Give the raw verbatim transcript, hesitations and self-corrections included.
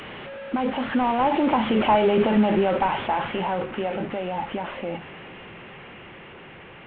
Mae technoleg yn gallu cael ei defnyddio bellach i helpu efo diet iechyd.